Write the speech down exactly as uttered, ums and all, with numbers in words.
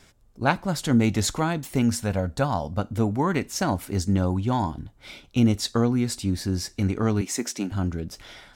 Lackluster may describe things that are dull, but the word itself is no yawn. In its earliest uses, in the early sixteen hundreds,